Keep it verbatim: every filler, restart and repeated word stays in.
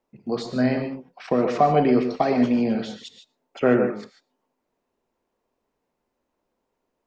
It was named for a family of pioneers, Trevers.